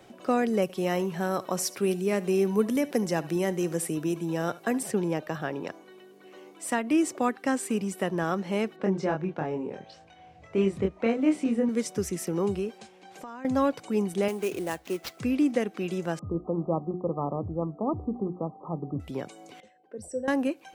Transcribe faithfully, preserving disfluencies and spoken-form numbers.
ਕੌਰ ਲੈ ਕੇ ਆਈ ਹਾਂ ਆਸਟ੍ਰੇਲੀਆ ਦੇ ਮੁੱਢਲੇ ਪੰਜਾਬੀਆਂ ਦੇ ਵਸੇਬੇ ਦੀਆਂ ਅਣਸੁਣੀਆਂ ਕਹਾਣੀਆਂ। ਸਾਡੀ ਇਸ ਪੋਡਕਾਸਟ ਸੀਰੀਜ਼ ਦਾ ਨਾਮ ਹੈ ਪੰਜਾਬੀ ਪਾਇਨੀਅਰਸ ਤੇ ਇਸ ਦੇ ਪਹਿਲੇ ਸੀਜ਼ਨ ਵਿੱਚ ਤੁਸੀਂ ਸੁਣੋਗੇ ਫਾਰ ਨਾਰਥ ਕੁਈਨਜ਼ਲੈਂਡ ਦੇ ਇਲਾਕੇ 'ਚ ਪੀੜ੍ਹੀ ਦਰ ਪੀੜ੍ਹੀ ਵਾਸਤੇ ਪੰਜਾਬੀ ਪਰਿਵਾਰਾਂ ਦੀਆਂ ਬਹੁਤ ਹੀ ਦਿਲਚਸਪ ਹੱਡਬੀਤੀਆਂ। ਪਰ ਸੁਣਾਂਗੇ